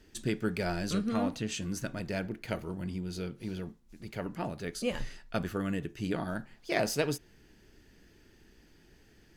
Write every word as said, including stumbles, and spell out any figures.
newspaper guys or mm-hmm. politicians that my dad would cover when he was a he was a he covered politics. Yeah. Uh, before he went into P R. Yeah, so that was